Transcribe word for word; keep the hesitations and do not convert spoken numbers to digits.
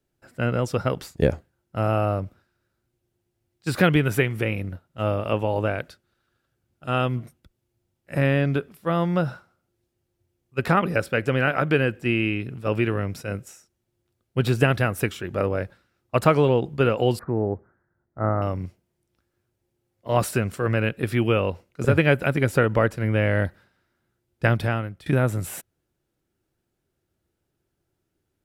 That also helps. Yeah. Um, just kind of be in the same vein uh, of all that. Um, and from the comedy aspect, I mean, I, I've been at the Velveeta Room since, which is downtown sixth Street, by the way. I'll talk a little bit of old school um, Austin for a minute, if you will, because I think I, I think I started bartending there downtown in two thousand six.